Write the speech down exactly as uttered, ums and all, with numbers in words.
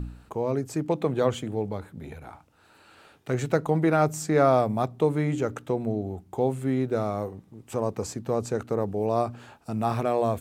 koalícii, potom v ďalších voľbách vyhrá. Takže tá kombinácia Matovič a k tomu COVID a celá tá situácia, ktorá bola, nahrala